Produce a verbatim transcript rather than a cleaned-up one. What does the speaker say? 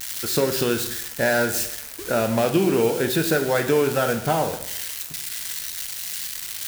the socialists as uh, Maduro. It's just that Guaido is not in power.